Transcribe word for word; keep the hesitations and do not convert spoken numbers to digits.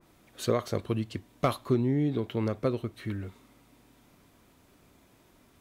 Il faut savoir que c'est un produit qui n'est pas reconnu, dont on n'a pas de recul.